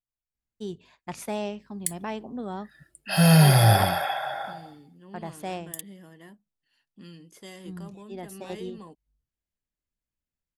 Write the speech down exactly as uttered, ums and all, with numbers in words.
Thì đặt xe không thì máy bay cũng được, nhưng mà máy bay thì đắt. Ừ, Vào đúng đặt rồi, máy xe. bay thì hơi đắt. Ừ, xe Ừ, thì có thì bốn đi đặt trăm xe mấy đi. một